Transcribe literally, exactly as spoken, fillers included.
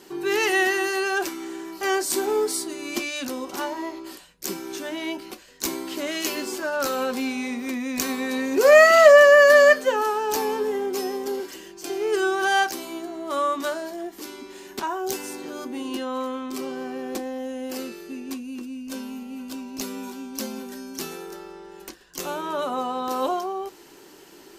Bitter and so sweet, oh, I could drink a case of you, darling, and still have me on my feet. I would still be on my feet. Oh.